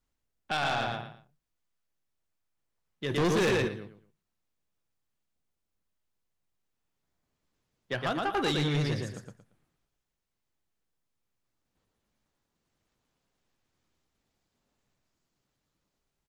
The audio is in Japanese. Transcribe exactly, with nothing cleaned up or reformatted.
ああ。いや、どうせでしょ。いや、ハンターハンター有名じゃないですか。